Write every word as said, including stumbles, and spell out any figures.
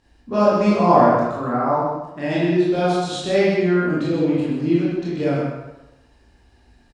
But we are at the corral, and it is best to stay here until we can leave it together.